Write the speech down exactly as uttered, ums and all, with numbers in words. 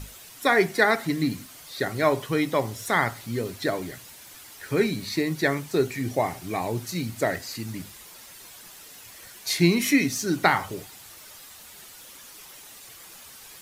在家庭里想要推动萨提尔教养，可以先将这句话牢记在心里。情绪是大火，